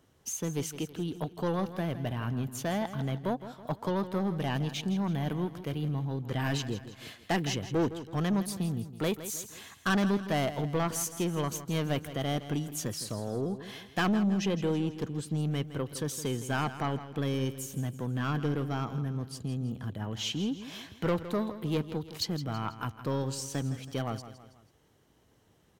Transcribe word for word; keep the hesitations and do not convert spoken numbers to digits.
se vyskytují okolo té bránice anebo okolo toho bráničního nervu, který mohou dráždit. Takže buď onemocnění plic, anebo té oblasti, vlastně, ve které plíce jsou, tam může dojít různými procesy zápal plic nebo nádorová onemocnění a další. Proto je potřeba, a to jsem chtěla